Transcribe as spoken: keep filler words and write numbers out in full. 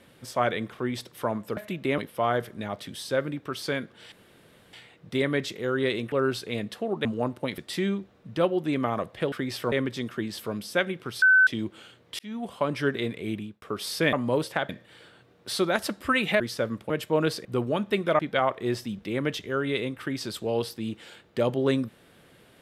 side increased from thirty damage five now to seventy percent. Damage area increase and total damage one point two. Double the amount of pill increase from damage increase from seventy percent to two hundred eighty percent. Most happen. So that's a pretty heavy seven point damage bonus. The one thing that I'll keep out is the damage area increase as well as the doubling